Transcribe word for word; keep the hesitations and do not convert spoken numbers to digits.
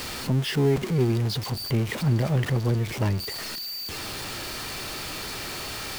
punctuate areas of uptake under ultraviolet light.